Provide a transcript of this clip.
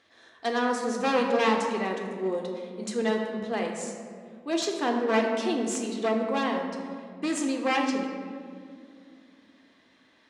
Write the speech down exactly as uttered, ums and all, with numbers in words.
and Alice was very glad to get out of the wood into an open place, where she found the White King seated on the ground, busily writing.